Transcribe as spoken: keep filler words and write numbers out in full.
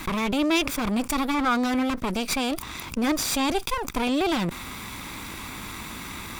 Readymade ഫർണിച്ചറുകൾ വാങ്ങാനുള്ള പ്രതീക്ഷയിൽ ഞാൻ ശരിക്കും ത്രില്ലിലാണ്.